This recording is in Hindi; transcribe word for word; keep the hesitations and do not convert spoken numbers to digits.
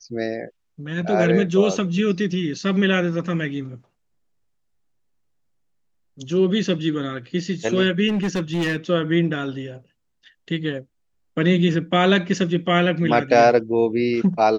इसमें। मैं तो घर अरे में जो बहुत। सब्जी होती थी सब मिला देता था मैगी में। जो भी सब्जी बना, किसी चलिए। सोयाबीन की सब्जी है सोयाबीन डाल दिया, ठीक है। पनीर की से पालक की सब्जी पालक मिला दिया। मटर, गोभी, पालक।